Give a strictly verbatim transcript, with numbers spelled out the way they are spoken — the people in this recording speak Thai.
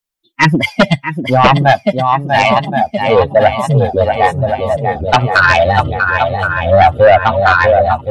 อันยอมแบบยอมแบบยอมแบบใจก็แบบสนุกเลยละกันต้องตายแล้วต้องตายแล้วเพื่อต้องตายแล้ว